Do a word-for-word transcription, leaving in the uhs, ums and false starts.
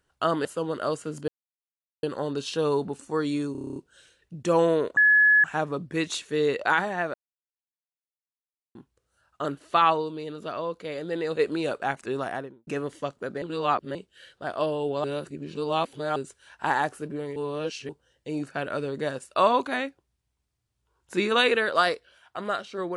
Um, if someone else has been, been on the show before you, don't have a bitch fit. I have unfollow me and it's like, oh, okay, and then they'll hit me up after, like, I didn't give a fuck that they blocked me. Like, oh, well, I keep you locked now. I asked to be on your show and you've had other guests. Oh, okay. See you later. Like, I'm not sure what